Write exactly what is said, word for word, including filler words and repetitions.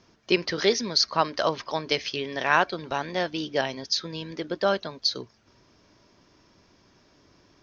Dem Tourismus kommt aufgrund der vielen Rad- und Wanderwege eine zunehmende Bedeutung zu.